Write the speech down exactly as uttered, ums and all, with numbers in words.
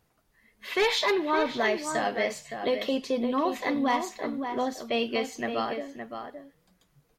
Fish and Wildlife Fish and Service, Wildlife Service located north and west of Las Vegas, Nevada.